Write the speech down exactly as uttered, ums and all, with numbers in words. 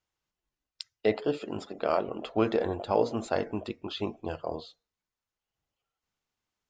Er griff ins Regal und holte einen tausend Seiten dicken Schinken heraus.